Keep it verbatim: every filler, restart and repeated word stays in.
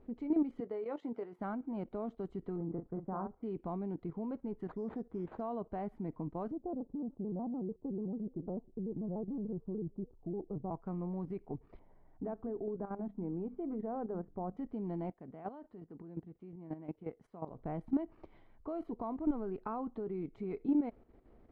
Čini mi se da je još interesantnije to što ćete u interpretaciji pomenutih umetnica slušati solo pesme kompozitora, čiji su nama uspjeli muziki navedeni za solističku vokalnu muziku. Dakle, u današnjoj emisiji bih žela da vas podsjetim na neka dela, to je da budem preciznije na neke solo pesme, koje su komponovali autori čije ime